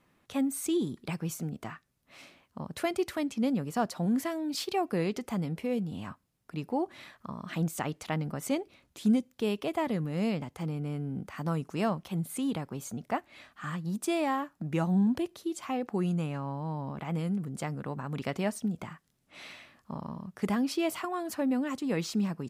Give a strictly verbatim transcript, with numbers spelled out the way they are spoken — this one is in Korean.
can see라고 했습니다. 어, 이천이십는 여기서 정상 시력을 뜻하는 표현이에요. 그리고 어, hindsight라는 것은 뒤늦게 깨달음을 나타내는 단어이고요. can see라고 했으니까 아 이제야 명백히 잘 보이네요 라는 문장으로 마무리가 되었습니다. 어, 그 당시의 상황 설명을 아주 열심히 하고